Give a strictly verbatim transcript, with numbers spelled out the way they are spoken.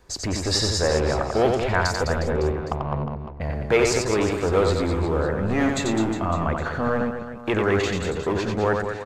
piece. This is a uh, old cast that I made, um, and basically, for those of you who are new to um, my current iterations of Ocean Board,